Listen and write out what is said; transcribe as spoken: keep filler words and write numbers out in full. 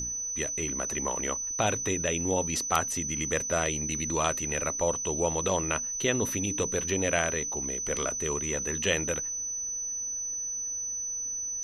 e il matrimonio. Parte dai nuovi spazi di libertà individuati nel rapporto uomo-donna che hanno finito per generare, come per la teoria del gender,